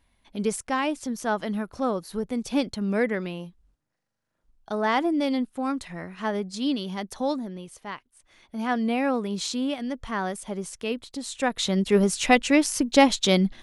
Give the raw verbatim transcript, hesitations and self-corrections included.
and disguised himself in her clothes with intent to murder me. Aladdin then informed her how the genie had told him these facts, and how narrowly she and the palace had escaped destruction through his treacherous suggestion